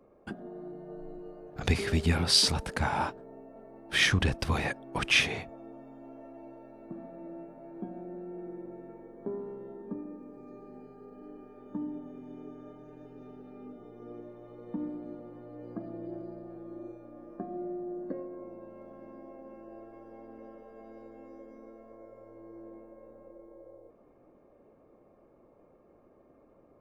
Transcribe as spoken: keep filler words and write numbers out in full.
abych viděl, sladká, všude tvoje oči.